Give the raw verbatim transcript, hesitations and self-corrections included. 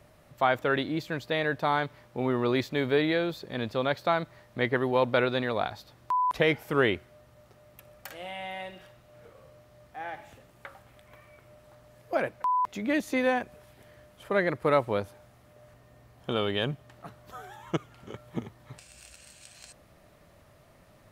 five thirty Eastern Standard Time when we release new videos. And until next time, make every weld better than your last. Take three. And action. What a... Did you guys see that? That's what I gotta put up with. Hello again.